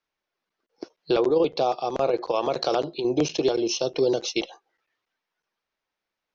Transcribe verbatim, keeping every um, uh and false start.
Laurogeita hamarreko hamarkadan industrializatuenak ziren.